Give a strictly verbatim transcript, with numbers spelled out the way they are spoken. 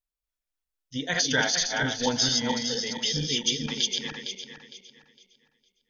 The extract was once used as a pH indicator.